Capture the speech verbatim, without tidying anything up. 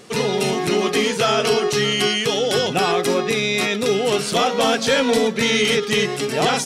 Ljudi zaručio, na godinu svadba će mu biti.